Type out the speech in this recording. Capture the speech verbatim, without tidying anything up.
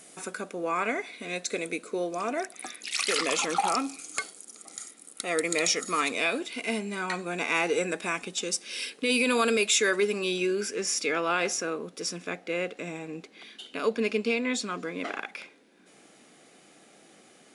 half a cup of water, and it's going to be cool water. Get a measuring cup. I already measured mine out, and now I'm going to add in the packages. Now you're going to want to make sure everything you use is sterilized, so disinfect it, and now open the containers and I'll bring it back.